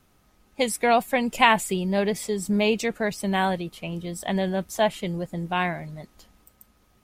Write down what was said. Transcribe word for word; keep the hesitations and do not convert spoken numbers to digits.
His girlfriend Cassie notices major personality changes and an obsession with environment.